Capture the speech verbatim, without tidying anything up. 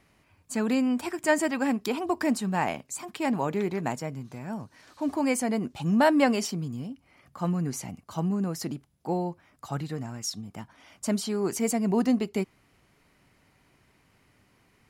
자, 우린 태극전사들과 함께 행복한 주말, 상쾌한 월요일을 맞았는데요. 홍콩에서는 백만 명의 시민이 검은 우산, 검은 옷을 입고 거리로 나왔습니다. 잠시 후 세상의 모든 빅데이터